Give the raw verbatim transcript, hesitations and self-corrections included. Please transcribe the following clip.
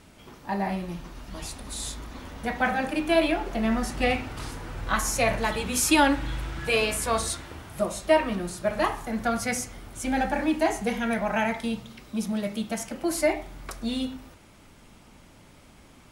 a la n más dos. De acuerdo al criterio, tenemos que hacer la división de esos dos términos, ¿verdad? Entonces, si me lo permites, déjame borrar aquí mis muletitas que puse y